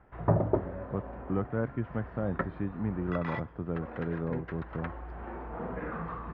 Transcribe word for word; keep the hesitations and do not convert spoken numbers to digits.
Ott Leclerc is, meg Sainz is így mindig lemaradt az előtt elévő autótól.